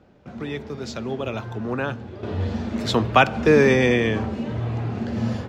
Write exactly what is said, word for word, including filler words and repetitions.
Proyectos de salud para las comunas que son parte de,